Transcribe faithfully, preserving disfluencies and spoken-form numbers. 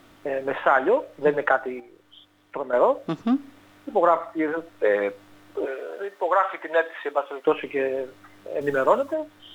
ε, με σάλιο, δεν είναι κάτι τρομερό. Mm-hmm. Υπογράφει, ε, ε, υπογράφει την αίτηση, εν πάση περιπτώσει, και ενημερώνεται.